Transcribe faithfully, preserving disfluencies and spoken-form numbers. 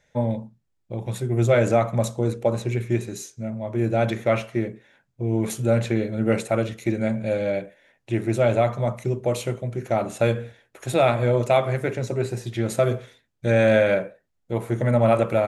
Então, eu consigo visualizar como as coisas podem ser difíceis, né? Uma habilidade que eu acho que o estudante universitário adquire, né? É de visualizar como aquilo pode ser complicado, sabe? Porque, sei lá, eu tava refletindo sobre isso esse dia, sabe? É, eu fui com a minha namorada